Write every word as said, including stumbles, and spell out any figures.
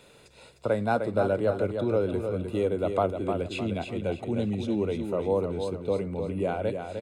Trainato dalla riapertura delle frontiere da parte della Cina ed alcune misure in favore del settore immobiliare,